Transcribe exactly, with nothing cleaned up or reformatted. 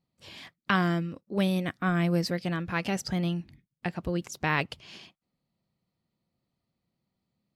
Um, when I was working on podcast planning a couple weeks back,